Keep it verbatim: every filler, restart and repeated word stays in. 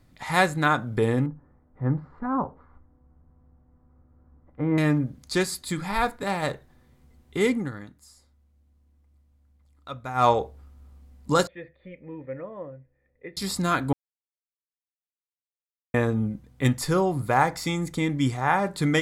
has not been himself. And just to have that ignorance about, let's just keep moving on, it's just not going. And until vaccines can be had to make